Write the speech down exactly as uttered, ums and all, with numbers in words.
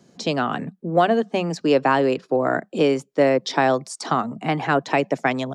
on, one of the things we evaluate for is the child's tongue and how tight the frenulum